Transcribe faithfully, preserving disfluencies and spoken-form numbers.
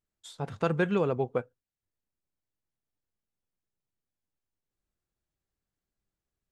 بص، هتختار بيرلو ولا بوجبا؟